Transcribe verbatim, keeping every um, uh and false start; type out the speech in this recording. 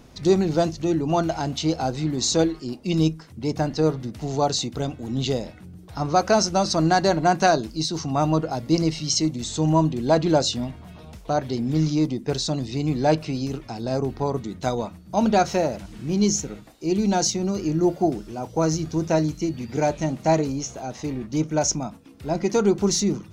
deux mille vingt-deux, le monde entier a vu le seul et unique détenteur du pouvoir suprême au Niger. En vacances dans son Nader natal, Issoufou Mahamadou a bénéficié du summum de l'adulation par des milliers de personnes venues l'accueillir à l'aéroport de Tawa. Hommes d'affaires, ministres, élus nationaux et locaux, la quasi-totalité du gratin taréiste a fait le déplacement. L'enquêteur de poursuivre